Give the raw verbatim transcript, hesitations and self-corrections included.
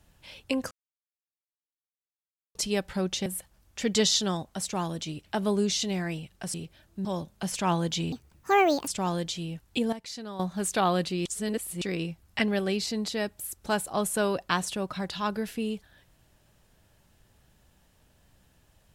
including approaches, traditional astrology, evolutionary astrology, astrology, Horary astrology, electional astrology, synastry, and relationships, plus also astrocartography.